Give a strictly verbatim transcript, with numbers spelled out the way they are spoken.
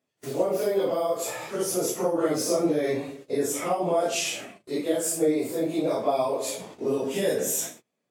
One thing about Christmas Program Sunday is how much it gets me thinking about little kids.